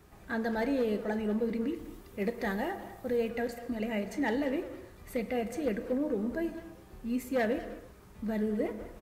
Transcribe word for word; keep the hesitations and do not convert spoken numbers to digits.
அந்த மாதிரி குழந்தைங்க ரொம்ப விரும்பி எடுத்தாங்க. ஒரு எயிட் ஹவர்ஸ்க்கு மேலே ஆயிடுச்சு. நல்லாவே செட் ஆகிடுச்சு. எடுக்கவும் ரொம்ப ஈஸியாகவே வருது.